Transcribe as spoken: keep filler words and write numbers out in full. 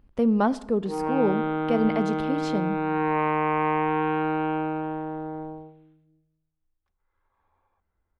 They must go to school, get an education.